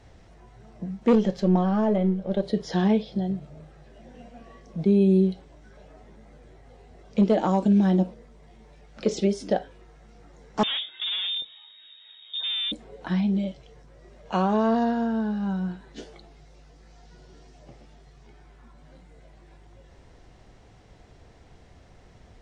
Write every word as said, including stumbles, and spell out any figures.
Bilder zu malen oder zu zeichnen, die in den Augen meiner Geschwister eine Ah